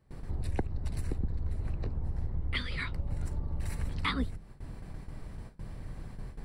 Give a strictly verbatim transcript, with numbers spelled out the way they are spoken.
Ellie, girl. Ellie.